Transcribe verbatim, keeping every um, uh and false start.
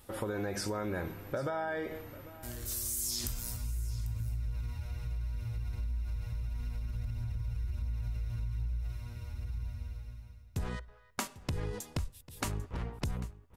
for the next one then. Bye bye.